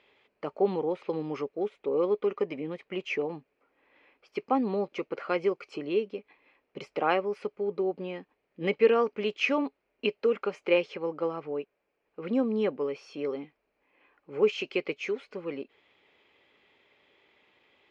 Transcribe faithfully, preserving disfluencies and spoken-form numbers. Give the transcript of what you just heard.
Такому рослому мужику стоило только двинуть плечом. Степан молча подходил к телеге, пристраивался поудобнее, напирал плечом и только встряхивал головой. В нем не было силы. Возчики это чувствовали